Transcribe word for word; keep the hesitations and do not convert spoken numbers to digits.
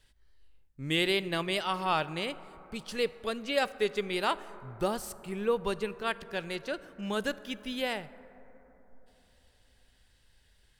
मेरे नमें आहार ने पिछले पं'जें हफ्तें च मेरा दस किलो वजन घट्ट करने च मदद कीती ऐ।